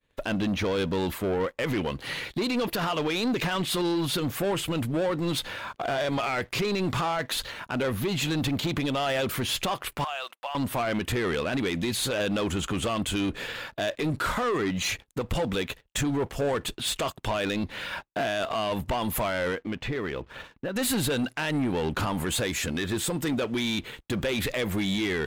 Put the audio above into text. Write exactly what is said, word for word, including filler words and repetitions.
and enjoyable for everyone. Leading up to Halloween, the council's enforcement wardens um, are cleaning parks and are vigilant in keeping an eye out for stockpiled bonfire material. Anyway, this uh, notice goes on to uh, encourage the public to report stockpiling uh, of bonfire material. Now, this is an annual conversation. It is something that we debate every year.